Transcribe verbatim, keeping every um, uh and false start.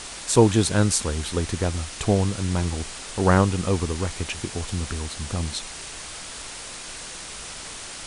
Soldiers and slaves lay together, torn and mangled, around and over the wreckage of the automobiles and guns.